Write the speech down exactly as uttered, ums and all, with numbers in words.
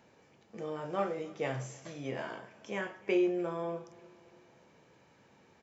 no lah not really kiasi lah kia pain lor